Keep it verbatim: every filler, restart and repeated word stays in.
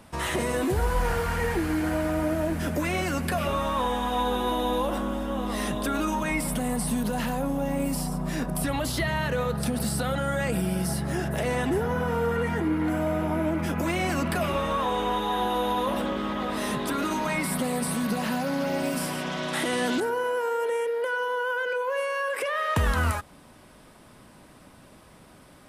And on we'll go, through the wastelands, through the highways, till my shadow turns to sun rays. And on and on we'll go, through the wastelands, through the highways, and on.